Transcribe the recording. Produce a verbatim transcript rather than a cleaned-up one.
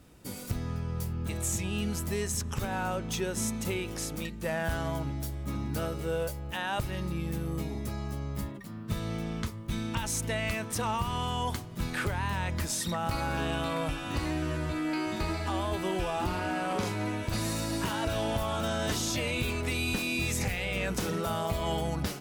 It seems this crowd just takes me down another avenue. I stand tall, crack a smile, all the while. I don't wanna shake these hands alone,